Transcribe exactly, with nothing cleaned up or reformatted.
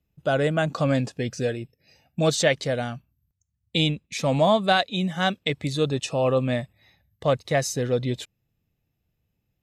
برای من کامنت بگذارید. متشکرم. این شما و این هم اپیزود چهارم پادکست رادیو